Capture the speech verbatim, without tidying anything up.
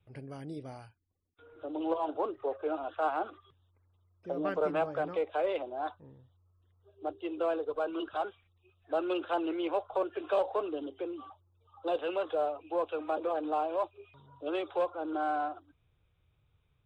ธันวานี่ว่าถ้ามึงลองพ้นพวกเครื่องอาสาหั่นแต่มันบ่ได้รับการแก้ไขหั่นนะมันกินดอยแล้วก็บ้านเมืองคันบ้านเมืองคันนี่มีหกคนเป็นเก้าคนเดี๋ยวนี้เป็นหลายถึงมันก็บวกถึงบ้านดอยหลายอ๋อแล้วนี่พวกอันน่ะ